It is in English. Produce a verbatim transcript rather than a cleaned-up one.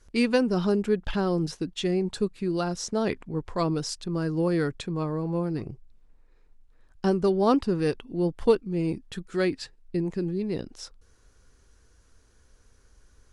Even the hundred pounds that Jane took you last night were promised to my lawyer tomorrow morning, and the want of it will put me to great inconvenience.